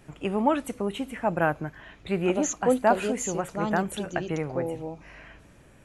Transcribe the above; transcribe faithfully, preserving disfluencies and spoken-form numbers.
и вы можете получить их обратно, предъявив оставшуюся у вас квитанцию о переводе.